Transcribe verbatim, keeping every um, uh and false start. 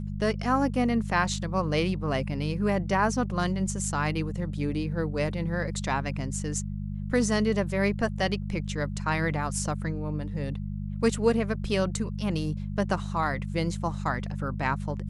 The elegant and fashionable Lady Blakeney, who had dazzled London society with her beauty, her wit, and her extravagances, presented a very pathetic picture of tired-out, suffering womanhood, which would have appealed to any but the hard, vengeful heart of her baffled